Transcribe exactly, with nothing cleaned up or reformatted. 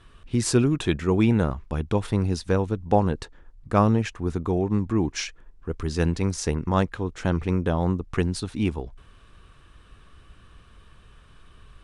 He saluted Rowena by doffing his velvet bonnet, garnished with a golden brooch, representing Saint Michael trampling down the Prince of Evil.